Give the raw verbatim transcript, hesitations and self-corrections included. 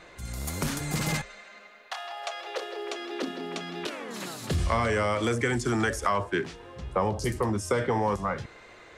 All right, y'all, let's get into the next outfit. I'm gonna pick from the second one right.